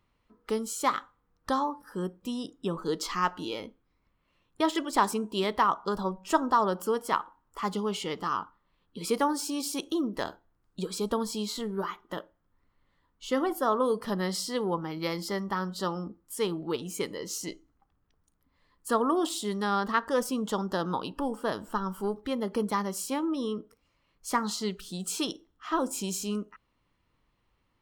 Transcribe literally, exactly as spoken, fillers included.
跟下高和低有何差别。要是不小心跌倒，额头撞到了左脚，他就会学到有些东西是硬的，有些东西是软的。学会走路可能是我们人生当中最危险的事。走路时呢，他个性中的某一部分仿佛变得更加的鲜明，像是脾气、好奇心，